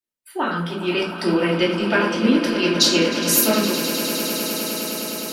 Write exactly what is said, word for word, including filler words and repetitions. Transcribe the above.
Fu anche direttore del Dipartimento di Ricerche Storiche.